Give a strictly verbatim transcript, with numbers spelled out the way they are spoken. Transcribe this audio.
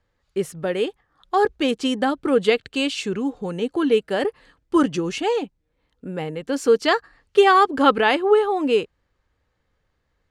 اس بڑے اور پیچیدہ پروجیکٹ کے شروع ہونے کو لے کر پرجوش ہیں! میں نے تو سوچا کہ آپ گھبرائے ہوئے ہوں گے۔